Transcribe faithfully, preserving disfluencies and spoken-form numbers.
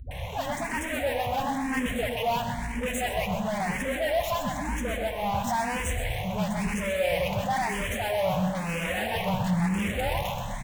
¿sabes? Pues hay que recordar al Estado,